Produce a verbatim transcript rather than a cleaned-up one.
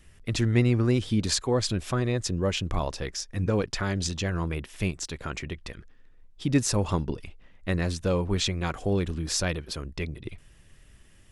Interminably, he discoursed on finance and Russian politics, and though at times the general made feints to contradict him, he did so humbly, and as though wishing not wholly to lose sight of his own dignity.